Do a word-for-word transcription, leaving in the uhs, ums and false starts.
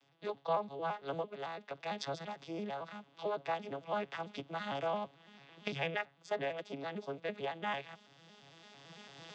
ยกกองเพราะว่าเราหมดเวลากับการเช่าสถานที่แล้วครับเพราะว่าการที่น้องพลอยทำผิดมาหารอบที่ให้นักแสดงและทีมงานทุกคนเป็นพยานได้ครับ